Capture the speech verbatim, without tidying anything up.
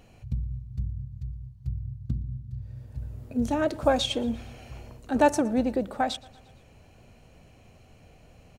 That question, that's a really good question.